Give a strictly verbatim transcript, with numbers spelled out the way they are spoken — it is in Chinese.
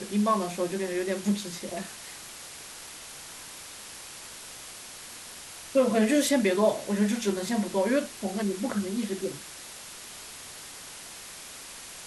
英镑的时候就感觉有点不值钱。对，我感觉就是先别动，我觉得就只能先不动，因为恐吓你不可能一直点。